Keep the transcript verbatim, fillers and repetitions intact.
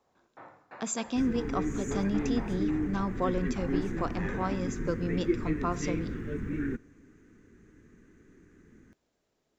A second week of paternity leave, now voluntary for employers, will be made compulsory.